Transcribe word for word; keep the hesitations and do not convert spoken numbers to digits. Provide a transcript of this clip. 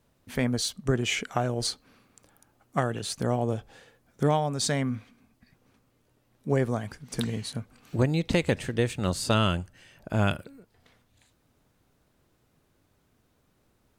famous British Isles artists. They're all the they're all on the same wavelength to me. So when you take a traditional song, uh,